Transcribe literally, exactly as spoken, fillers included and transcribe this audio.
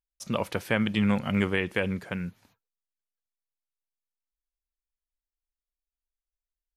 auf der Fernbedienung angewählt werden können.